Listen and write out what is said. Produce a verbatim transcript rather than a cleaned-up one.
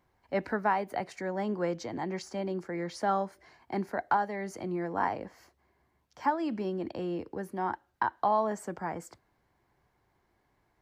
It provides extra language and understanding for yourself and for others in your life. Kelly being an eight was not at all a surprise to me.